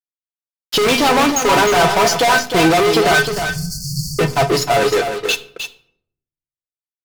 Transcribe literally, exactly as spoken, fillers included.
که میتوان فوراً درخواست کرد هنگامی که در تبعیض قرار گرفته باشد.